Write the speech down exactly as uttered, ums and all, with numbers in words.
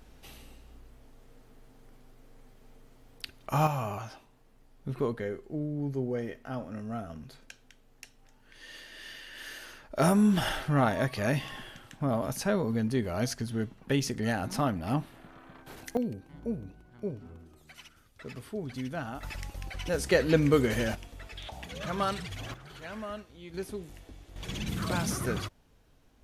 Ah, we've got to go all the way out and around. Um, right, okay. Well, I'll tell you what we're going to do, guys, because we're basically out of time now. Oh, oh, oh. But before we do that, let's get Limburger here. Come on. Come on, you little bastard.